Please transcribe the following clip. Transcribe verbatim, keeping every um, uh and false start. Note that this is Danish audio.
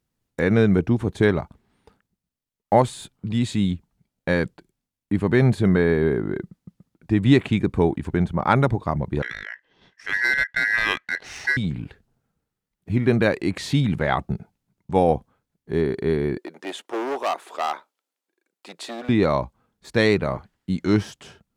andet end hvad du fortæller, også lige sige, at i forbindelse med det, vi har kigget på, i forbindelse med andre programmer, vi har eksil. Hele den der eksilverden, hvor øh, øh, det sporer fra de tidligere stater i øst,